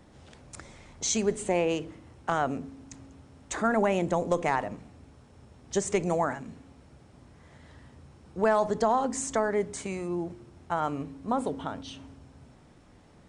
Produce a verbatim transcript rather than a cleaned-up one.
she would say, um, turn away and don't look at him. Just ignore him. Well, the dogs started to um, muzzle punch.